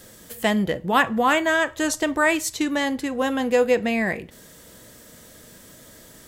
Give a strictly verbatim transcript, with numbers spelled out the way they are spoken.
offended. Why, why not just embrace two men, two women, go get married?